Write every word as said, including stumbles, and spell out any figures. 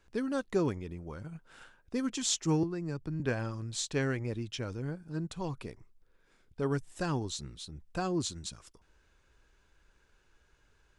They were not going anywhere. They were just strolling up and down, staring at each other and talking. There were thousands and thousands of them.